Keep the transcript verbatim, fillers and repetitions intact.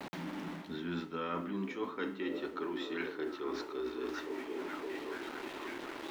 Звезда, блин, что хотеть, я карусель хотел сказать.